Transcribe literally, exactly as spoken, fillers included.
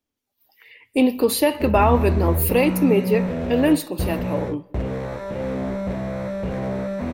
Yn it Konsertgebou wurdt no freedtemiddei in lunsjkonsert holden.